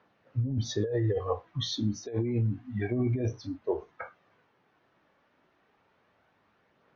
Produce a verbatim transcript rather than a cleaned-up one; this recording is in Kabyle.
Mmeslay ɣef usemsawi gar urgaz d tmeṭṭut.